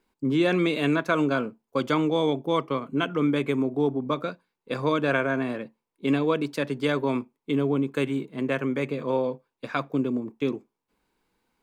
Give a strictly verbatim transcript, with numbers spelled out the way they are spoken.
njiyanmi e natal ngal ko jangowo goto naɗɗo mbege mo goobu baka e hoodere ranere ina waɗi cati jeegom ina woni kadi e nder mbege o e hakkunde mum teru